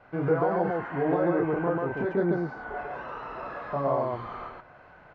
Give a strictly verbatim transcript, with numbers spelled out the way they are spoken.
The almost related with commercial chickens. Um,